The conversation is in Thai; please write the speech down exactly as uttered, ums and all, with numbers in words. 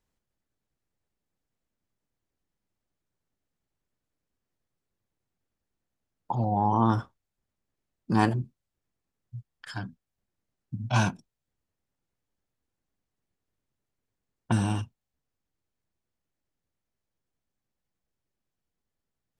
อ๋องั้นครับอ่าอ่า